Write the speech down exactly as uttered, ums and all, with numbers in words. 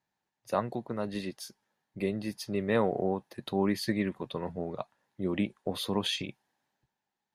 残酷な事実、現実に目を覆って通り過ぎることのほうが、より恐ろしい。